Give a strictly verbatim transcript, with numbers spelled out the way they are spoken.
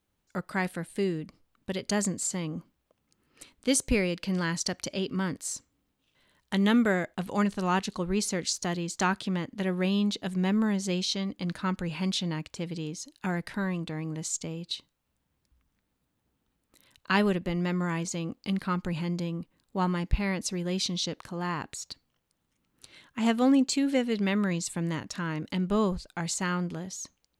or cry for food, but it doesn't sing. This period can last up to eight months. A number of ornithological research studies document that a range of memorization and comprehension activities are occurring during this stage. I would have been memorizing and comprehending while my parents' relationship collapsed. I have only two vivid memories from that time, and both are soundless.